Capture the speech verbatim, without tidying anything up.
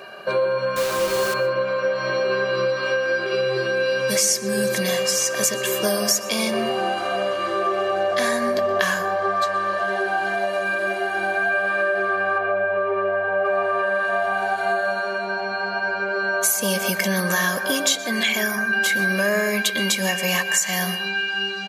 The smoothness as it flows in and out. See if you can allow each inhale to merge into every exhale.